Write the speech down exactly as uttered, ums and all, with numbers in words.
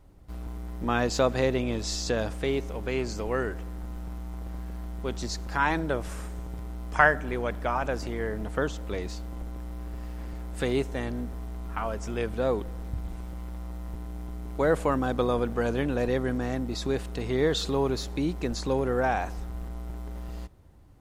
My subheading is uh, Faith Obeys the Word, which is kind of partly what got us here in the first place. Faith and how it's lived out. Wherefore, my beloved brethren, let every man be swift to hear, slow to speak, and slow to wrath.